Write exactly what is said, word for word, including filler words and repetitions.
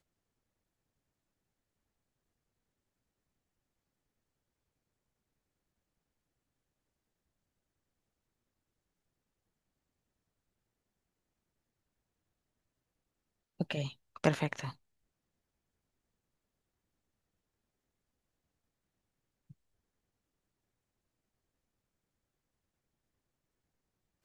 Ok, perfecto.